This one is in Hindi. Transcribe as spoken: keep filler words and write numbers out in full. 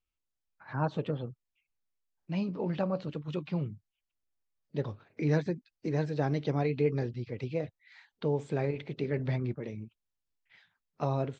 हाँ सोचो सोचो। नहीं उल्टा मत सोचो, पूछो क्यों। देखो, इधर से इधर से जाने की हमारी डेट नजदीक है, ठीक है, तो फ्लाइट की टिकट महंगी पड़ेगी। और